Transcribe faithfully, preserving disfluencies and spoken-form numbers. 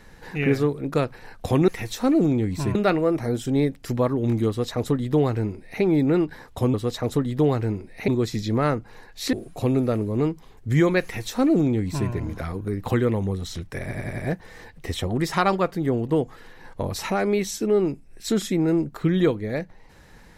예. 그래서 그러니까 거는 대처하는 능력이 있어요. 건다는 건 단순히 두 발을 옮겨서 장소를 이동하는 행위는 건너서 장소를 이동하는 행위 것이지만 실 걷는다는 거는 위험에 대처하는 능력이 있어야 음. 됩니다. 걸려 넘어졌을 때 대처. 우리 사람 같은 경우도 어, 사람이 쓰는 쓸 수 있는 근력에